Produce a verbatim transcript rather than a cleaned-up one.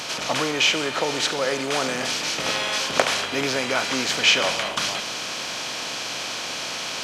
I bring this shoe that Kobe scored eighty-one in. Niggas ain't got these for sure.